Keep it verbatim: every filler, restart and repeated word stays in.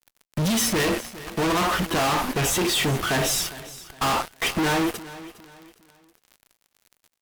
Disney rendra plus tard la section presse à Knight